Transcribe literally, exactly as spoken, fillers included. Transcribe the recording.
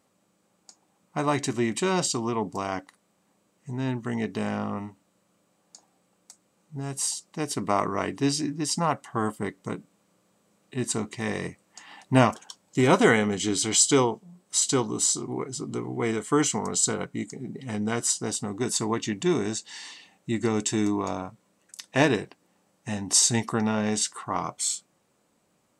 I like to leave just a little black and then bring it down. That's that's about right. This it's not perfect, but it's okay. Now the other images are still still the, the way the first one was set up. You can, and that's that's no good. So what you do is you go to uh, Edit and Synchronize Crops.